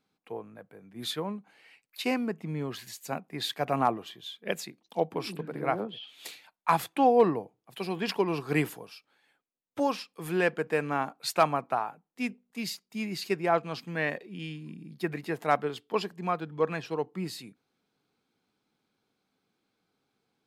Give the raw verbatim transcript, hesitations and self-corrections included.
των επενδύσεων και με τη μείωση της, της κατανάλωσης, έτσι, όπως το περιγράφετε. Αυτό όλο, αυτός ο δύσκολος γρίφος, πώς βλέπετε να σταματά, τι, τι, τι σχεδιάζουν, ας πούμε, οι κεντρικές τράπεζες, πώς εκτιμάτε ότι μπορεί να ισορροπήσει?